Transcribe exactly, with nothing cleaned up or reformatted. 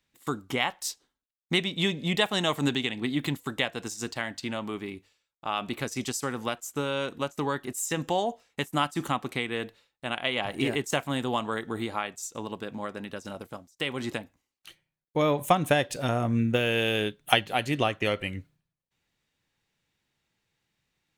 forget. Maybe you you definitely know from the beginning, but you can forget that this is a Tarantino movie um, because he just sort of lets the lets the work. It's simple. It's not too complicated. And I, yeah, yeah, it's definitely the one where where he hides a little bit more than he does in other films. Dave, what do you think? Well, fun fact, um, the I I did like the opening